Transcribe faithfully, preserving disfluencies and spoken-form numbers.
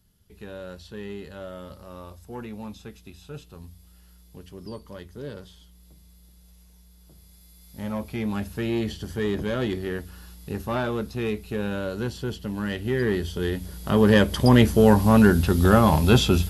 Uh, say uh, a forty-one sixty system, which would look like this, and okay, my phase to phase value here, if I would take uh, this system right here, you see, I would have twenty-four hundred to ground. This is